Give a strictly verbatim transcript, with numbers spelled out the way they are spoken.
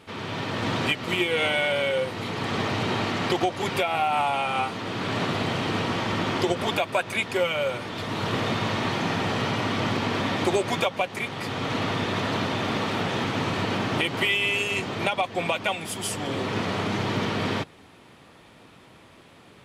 Et puis, euh, Tokokuta, Tokokuta Patrick, euh, Tokokuta Patrick, et puis, Naba combattant Moussoussou.